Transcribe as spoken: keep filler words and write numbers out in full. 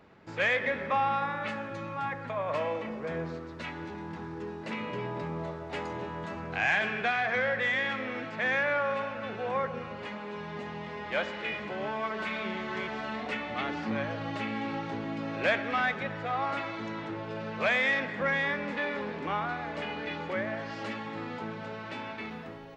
Say goodbye like all the rest. And I heard him tell the warden just before he reached my cell, let my guitar playing friend do my request.